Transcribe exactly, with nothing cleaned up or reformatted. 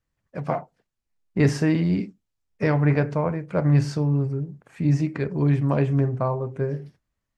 Epá, esse aí é obrigatório para a minha saúde física, hoje mais mental até.